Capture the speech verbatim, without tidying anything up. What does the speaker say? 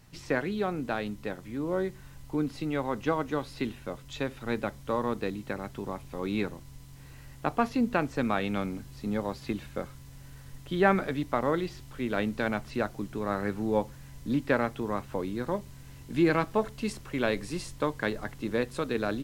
serion da interviuoi cun signoro Giorgio Silfer, chef redaktoro de Literatura Foiro. La pasintan semainon, signoro Silfer, ciam vi parolis pri la internazia cultura revuo Literatura Foiro, vi rapportis pri la existo cae activezzo de la